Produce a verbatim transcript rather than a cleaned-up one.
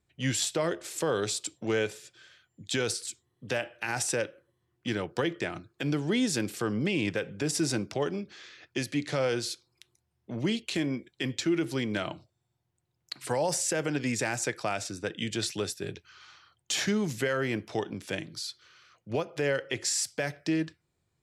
you start first with just that asset, you know, breakdown. And the reason for me that this is important is because we can intuitively know for all seven of these asset classes that you just listed, two very important things: what their expected